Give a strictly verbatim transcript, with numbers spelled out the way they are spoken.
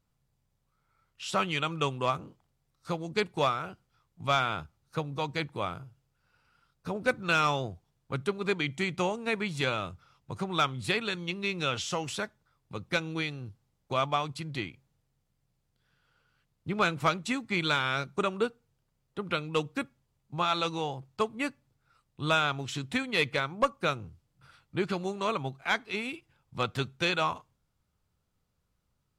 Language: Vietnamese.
Sau nhiều năm đồn đoán, không có kết quả và không có kết quả. Không cách nào mà Trung có thể bị truy tố ngay bây giờ mà không làm dấy lên những nghi ngờ sâu sắc và căn nguyên quả báo chính trị. Những màn phản chiếu kỳ lạ của Đông Đức trong trận đột kích Mar-a-Lago tốt nhất là một sự thiếu nhạy cảm bất cần, nếu không muốn nói là một ác ý và thực tế đó.